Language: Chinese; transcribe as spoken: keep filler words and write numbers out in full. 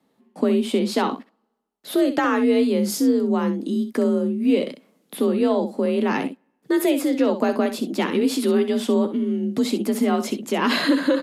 回学校，所以大约也是晚一个月左右回来。那这一次就有乖乖请假，因为系主任就说嗯不行，这次要请假